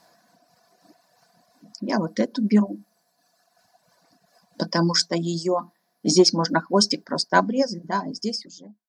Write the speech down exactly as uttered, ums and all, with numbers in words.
Я вот эту беру, потому что ее здесь можно хвостик просто обрезать, да, а здесь уже